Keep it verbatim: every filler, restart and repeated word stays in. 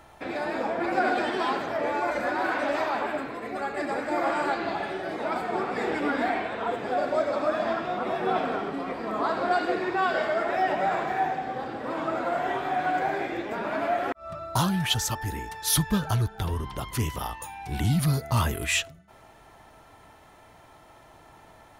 ආයුෂ සපිරේ සුප අලුත් අවුරුද්දක් වේවා. ලීව ආයුෂ්.